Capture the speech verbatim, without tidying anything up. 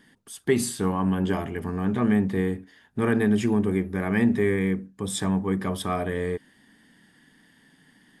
spesso a mangiarle, fondamentalmente non rendendoci conto che veramente possiamo poi causare